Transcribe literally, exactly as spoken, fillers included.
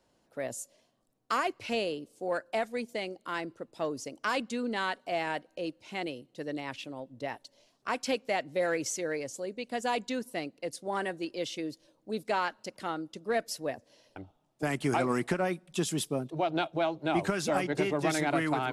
Chris, I pay for everything I'm proposing. I do not add a penny to the national debt. I take that very seriously because I do think it's one of the issues we've got to come to grips with. Thank you, Hillary. I, Could I just respond? Well, no. Well, no. Because sir, I because did we're running out of time.